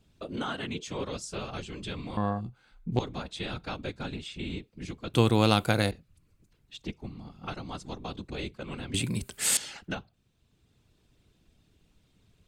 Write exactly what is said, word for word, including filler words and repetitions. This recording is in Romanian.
N-are nicio rost să ajungem uh, vorba aceea ca Becali și jucătorul ăla care, știi cum a rămas vorba după ei, că nu ne-am jignit. Da.